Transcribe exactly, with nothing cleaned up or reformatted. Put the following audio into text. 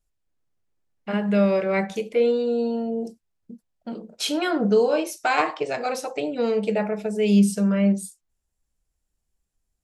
Adoro. Aqui tem. Tinham dois parques, agora só tem um que dá para fazer isso, mas